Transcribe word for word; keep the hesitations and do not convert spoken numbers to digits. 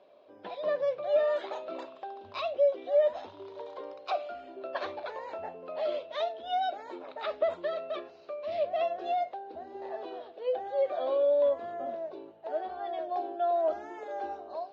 Look at cute. And you cute. And cute. And cute. And cute. Oh. Ano naman yung mong nose?